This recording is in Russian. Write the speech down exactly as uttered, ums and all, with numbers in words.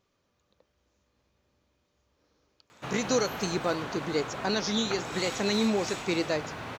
придурок ты ебанутый блядь она же не ест блядь она не может передать